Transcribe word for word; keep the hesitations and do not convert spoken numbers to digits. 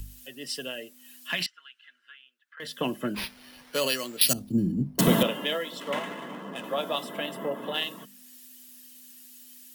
This at a hastily convened press conference earlier on this afternoon. We've got a very strong and robust transport plan.